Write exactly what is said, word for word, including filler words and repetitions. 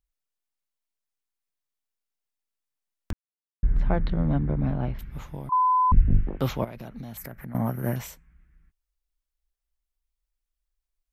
It's hard to remember my life before, before I got messed up in all of this.